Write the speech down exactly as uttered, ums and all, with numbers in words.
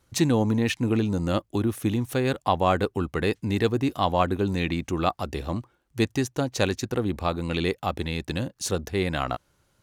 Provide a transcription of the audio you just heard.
അഞ്ച് നോമിനേഷനുകളിൽ നിന്ന് ഒരു ഫിലിംഫെയർ അവാർഡ് ഉൾപ്പെടെ നിരവധി അവാർഡുകൾ നേടിയിട്ടുള്ള അദ്ദേഹം വ്യത്യസ്ത ചലച്ചിത്ര വിഭാഗങ്ങളിലെ അഭിനയത്തിന് ശ്രദ്ധേയനാണ്.